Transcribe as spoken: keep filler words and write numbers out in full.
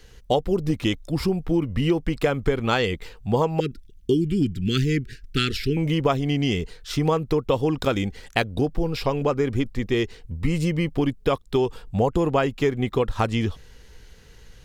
অপরদিকে কুসুমপুর বিওপি ক্যাম্পের নায়েক মোহাম্মদ ঔদুদ মাহেব তাঁর সঙ্গী বাহিনী নিয়ে সীমান্ত টহলকালীন এক গোপন সংবাদের ভিত্তিতে বিজিবি পরিত্যক্ত মোটরবাইকের নিকট হাজির